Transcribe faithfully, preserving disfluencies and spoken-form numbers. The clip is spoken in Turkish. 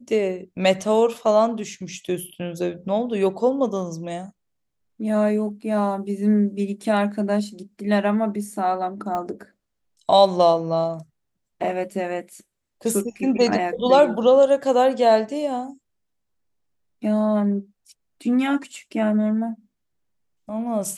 De, meteor falan düşmüştü üstünüze. Ne oldu? Yok olmadınız mı ya? Ya yok ya bizim bir iki arkadaş gittiler ama biz sağlam kaldık. Allah Allah. Evet evet. Kız Turp sizin gibi dedikodular ayaktayız. buralara kadar geldi ya. Ya dünya küçük ya normal. Ama